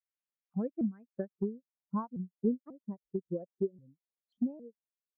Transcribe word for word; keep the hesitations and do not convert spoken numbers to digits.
Heute meisterst du haben in Alltagssituationen schnell